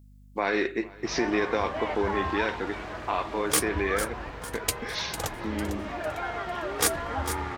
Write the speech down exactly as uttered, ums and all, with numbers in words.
भाई इ- इसीलिए तो आपको फोन ही किया, क्योंकि आप हो इसीलिए। हम्म,